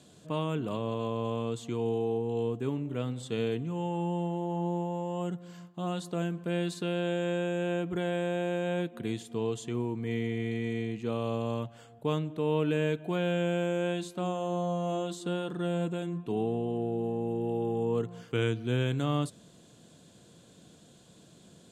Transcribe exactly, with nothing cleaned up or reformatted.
palacio de un gran Señor, hasta en pesebre Cristo se humilla. Cuánto le cuesta ser redentor. Vedle nace